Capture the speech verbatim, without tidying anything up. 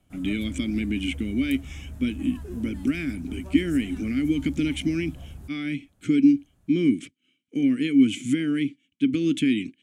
deal. I thought maybe it'd just go away. But, but Brad, but Gary, when I woke up the next morning, I couldn't move. Or it was very debilitating.